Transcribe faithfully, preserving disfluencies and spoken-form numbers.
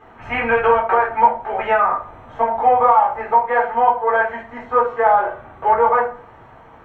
S'il ne doit pas être mort pour rien, son combat, ses engagements pour la justice sociale, pour le reste